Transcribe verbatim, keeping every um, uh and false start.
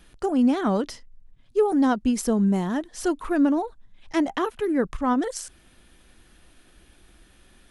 Going out? You will not be so mad, so criminal, and after your promise?